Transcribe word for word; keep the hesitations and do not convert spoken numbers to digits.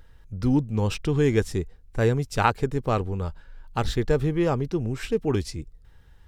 দুধ নষ্ট হয়ে গেছে তাই আমি চা খেতে পারবো না আর সেটা ভেবে আমি তো মুষড়ে পড়েছি।